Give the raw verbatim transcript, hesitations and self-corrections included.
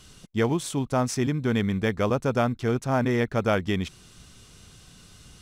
Yavuz Sultan Selim döneminde Galata'dan Kağıthane'ye kadar geniş